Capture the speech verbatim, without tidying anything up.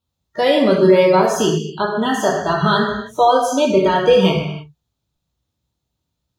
कई मदुरैवासी अपना सप्ताहांत फॉल्स में बिताते हैं।